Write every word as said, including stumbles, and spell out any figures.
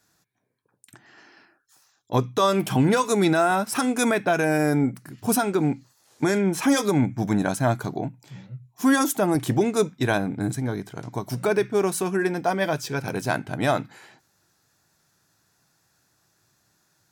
어떤 경력금이나 상금에 따른 포상금은 상여금 부분이라 생각하고 훈련 수당은 기본급이라는 생각이 들어요. 그러니까 국가대표로서 흘리는 땀의 가치가 다르지 않다면